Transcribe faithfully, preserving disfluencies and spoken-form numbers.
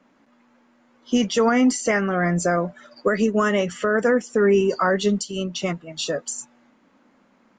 He joined San Lorenzo, where he won a further three Argentine championships.